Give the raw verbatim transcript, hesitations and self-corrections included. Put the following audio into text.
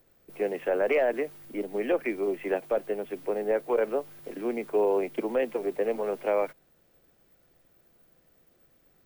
cuestiones salariales, y es muy lógico que si las partes no se ponen de acuerdo, el único instrumento que tenemos los trabajadores